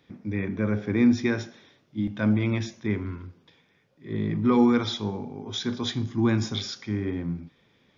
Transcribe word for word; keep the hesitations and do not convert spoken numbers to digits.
de, de referencias y también este, eh, bloggers o, o ciertos influencers que,